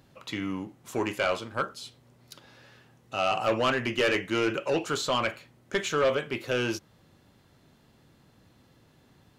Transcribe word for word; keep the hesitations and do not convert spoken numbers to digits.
up to forty thousand hertz. Uh, I wanted to get a good ultrasonic picture of it because